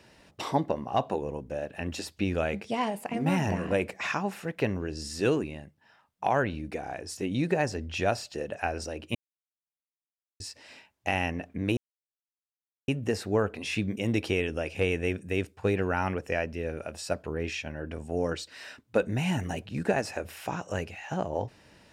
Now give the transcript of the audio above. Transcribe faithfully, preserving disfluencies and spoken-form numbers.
pump them up a little bit and just be like, yes, I man, love that. Like how freaking resilient are you guys that you guys adjusted as like and made this work. And she indicated like, hey, they've, they've played around with the idea of separation or divorce, but man, like you guys have fought like hell